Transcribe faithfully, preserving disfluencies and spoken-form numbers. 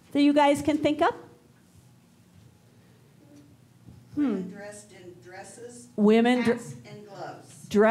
that you guys can think of? Hmm. Women dressed in dresses, women hats, and gloves.